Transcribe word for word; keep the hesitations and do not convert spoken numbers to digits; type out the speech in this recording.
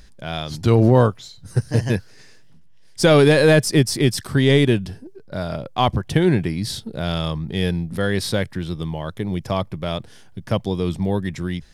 Um, Still works. So that, that's it's it's created uh, opportunities um, in various sectors of the market. And we talked about a couple of those mortgage REIT